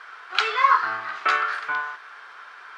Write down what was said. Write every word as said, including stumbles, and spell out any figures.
Bila?